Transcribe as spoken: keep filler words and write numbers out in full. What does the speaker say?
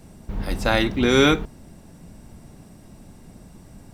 หายใจลึก